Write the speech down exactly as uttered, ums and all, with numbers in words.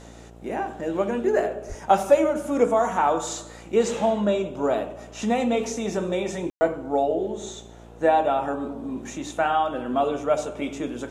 Yeah, and we're going to do that. A favorite food of our house is homemade bread. Shanae makes these amazing bread rolls that uh, her she's found in her mother's recipe too. There's a